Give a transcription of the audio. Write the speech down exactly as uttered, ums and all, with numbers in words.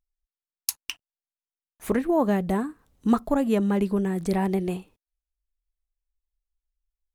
Bũrũri wa Uganda makũragia marigũ na njĩra nene.